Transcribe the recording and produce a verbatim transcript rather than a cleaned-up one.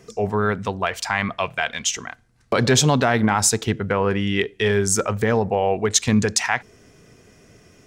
over the lifetime of that instrument. Additional diagnostic capability is available, which can detect